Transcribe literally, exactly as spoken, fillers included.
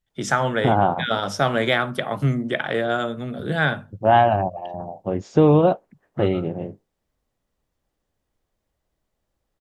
Thì sau hôm đấy À, uh, sau hôm đấy ra ông chọn dạy ờ, ngôn ngữ ha. thực ra là hồi xưa á, thì Ờ,